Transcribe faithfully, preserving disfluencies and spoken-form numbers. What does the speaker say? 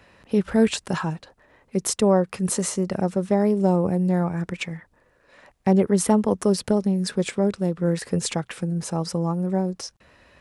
He approached the hut. Its door consisted of a very low and narrow aperture, and it resembled those buildings which road laborers construct for themselves along the roads.